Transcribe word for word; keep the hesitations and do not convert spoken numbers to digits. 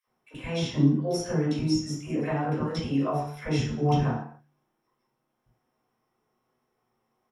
also reduces the availability of fresh water.